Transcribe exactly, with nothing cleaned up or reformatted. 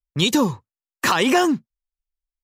に頭開眼。